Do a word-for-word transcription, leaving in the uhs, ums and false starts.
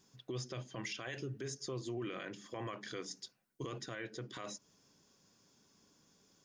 Gustav vom Scheitel bis zur Sohle ein frommer Christ, urteilte Past.